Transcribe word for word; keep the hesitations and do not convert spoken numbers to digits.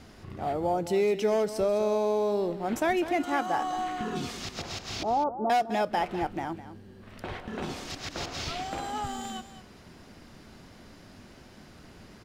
I want to eat your soul. I'm sorry you can't have that. Oh, nope, nope, backing up now.